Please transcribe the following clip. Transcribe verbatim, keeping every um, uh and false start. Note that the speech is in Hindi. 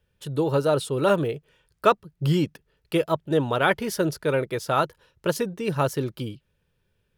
दो हजार सोलह में कप गीत के अपने मराठी संस्करण के साथ प्रसिद्धि हासिल की।